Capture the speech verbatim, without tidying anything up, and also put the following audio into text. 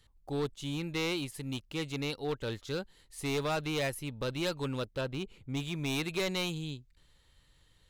कोचीन दे इस निक्के जनेहे होटलै च सेवा दी ऐसी बधिया गुणवत्ता दी मिगी मेद गै नेईं ही!